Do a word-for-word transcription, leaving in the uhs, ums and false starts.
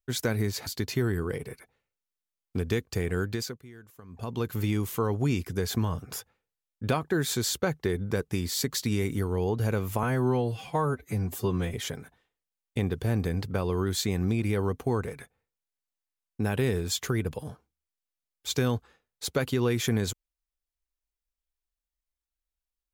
that his has deteriorated. The dictator disappeared from public view for a week this month. Doctors suspected that the sixty-eight-year-old had a viral heart inflammation, independent Belarusian media reported. That is treatable. Still, speculation is